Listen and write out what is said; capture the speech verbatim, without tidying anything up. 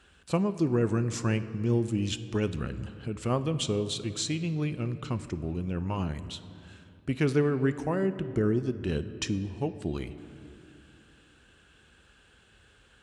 Some of the Reverend Frank Milvey's brethren had found themselves exceedingly uncomfortable in their minds, because they were required to bury the dead too hopefully.